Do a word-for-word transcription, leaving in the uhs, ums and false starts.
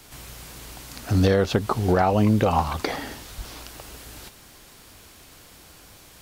And there's a growling dog.